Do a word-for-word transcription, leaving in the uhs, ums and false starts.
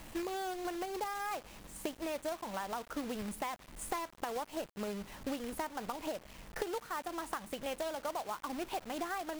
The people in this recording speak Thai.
มึงมันไม่ได้ซิกเนเจอร์ของร้านเราคือวิงแซบแซบแปลว่าเผ็ดมึงวิงแซบมันต้องเผ็ดคือลูกค้าจะมาสั่งซิกเนเจอร์แล้วก็บอกว่าเอาไม่เผ็ดไม่ได้มัน